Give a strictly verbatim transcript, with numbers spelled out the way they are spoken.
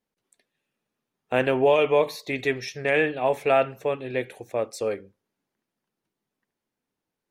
Eine Wallbox dient dem schnellen Aufladen von Elektrofahrzeugen.